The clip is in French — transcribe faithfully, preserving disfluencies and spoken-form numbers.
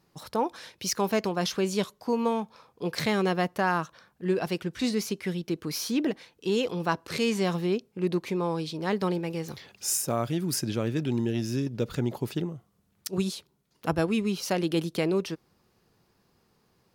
important, puisqu'en fait, on va choisir comment on crée un avatar le, avec le plus de sécurité possible et on va préserver le document original dans les magasins. Ça arrive ou c'est déjà arrivé de numériser d'après microfilm ? Oui. Ah bah oui, oui, ça, les gallicanotes, je...